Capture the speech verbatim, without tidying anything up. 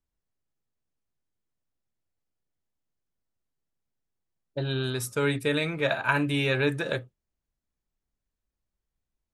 الستوري تيلينج عندي ريد